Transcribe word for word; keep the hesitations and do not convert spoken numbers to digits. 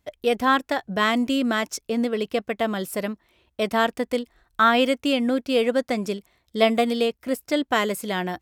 യഥാർത്ഥ bandy match എന്ന് വിളിക്കപ്പെട്ട മത്സരം യഥാർത്ഥത്തിൽ ആയിരത്തിഎണ്ണൂറ്റിഎഴുപത്തഞ്ചിൽ ലണ്ടനിലെ ക്രിസ്റ്റൽ പാലസിലാണ്